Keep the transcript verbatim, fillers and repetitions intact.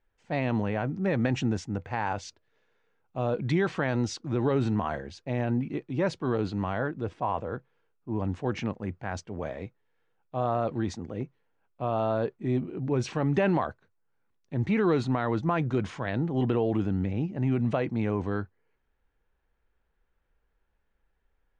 family. I may have mentioned this in the past. Uh, dear friends, the Rosenmeyers, and Jesper Rosenmeyer, the father, who unfortunately passed away uh, recently, uh, was from Denmark. And Peter Rosenmeyer was my good friend, a little bit older than me, and he would invite me over